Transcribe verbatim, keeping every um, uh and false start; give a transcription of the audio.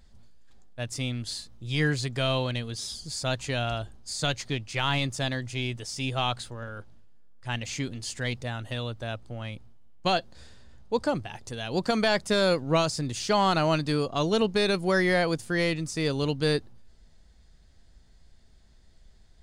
That seems years ago, and it was such a such good Giants energy. The Seahawks were kind of shooting straight downhill at that point. But we'll come back to that. We'll come back to Russ and Deshaun. I want to do a little bit of where you're at with free agency, a little bit